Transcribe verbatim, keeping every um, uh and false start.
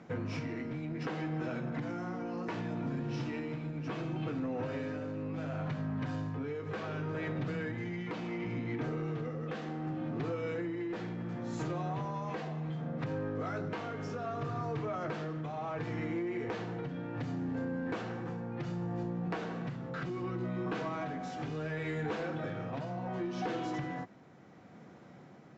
and change with the girls in the change room. And when they finally made her, they saw birthmarks all over her body. Couldn't quite explain it, they'd always just